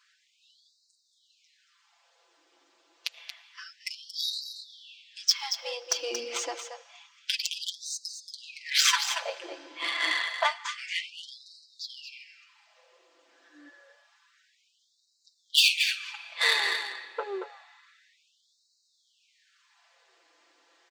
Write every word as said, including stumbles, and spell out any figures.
It turns me into some, some something. That's okay.